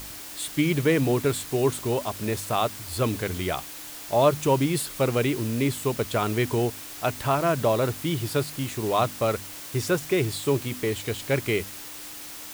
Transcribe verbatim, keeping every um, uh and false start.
speedway motorsports को अपने साथ जम कर लिया और चौबीस फरवरी उन्नीस सौ पचानवे को अठारह डॉलर फी हिस्स की शुरुआत पर हिस्स के हिस्सों की पेशकश करके